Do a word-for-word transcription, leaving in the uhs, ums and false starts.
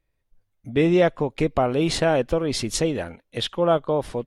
Bediako Kepa Leiza etorri zitzaidan, eskolako foto